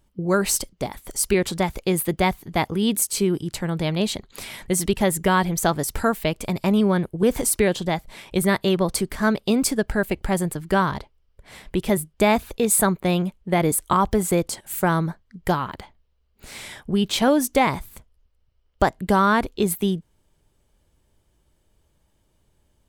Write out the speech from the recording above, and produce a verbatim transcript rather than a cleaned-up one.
worst death. Spiritual death is the death that leads to eternal damnation. This is because God himself is perfect, and anyone with spiritual death is not able to come into the perfect presence of God, because death is something that is opposite from God. We chose death, but God is the